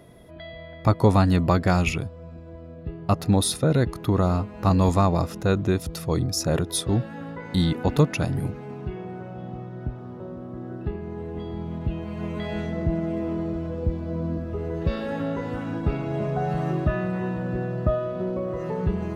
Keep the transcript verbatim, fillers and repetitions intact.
Pakowanie bagaży. Atmosferę, która panowała wtedy w Twoim sercu i otoczeniu.